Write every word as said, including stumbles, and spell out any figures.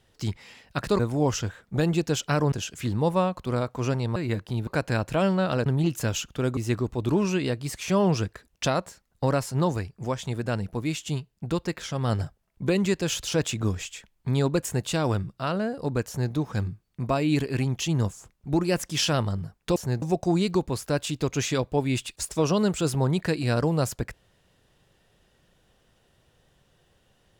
Aktor we Włoszech. Będzie też Aaron, też filmowa, która korzenie ma jak i teatralna, ale milicarz, którego z jego podróży, jak i z książek Czad oraz nowej, właśnie wydanej powieści Dotyk szamana. Będzie też trzeci gość. Nieobecny ciałem, ale obecny duchem. Bair Rinchinow, burjacki szaman. To wokół jego postaci toczy się opowieść w stworzonym przez Monikę i Aruna spektaklu.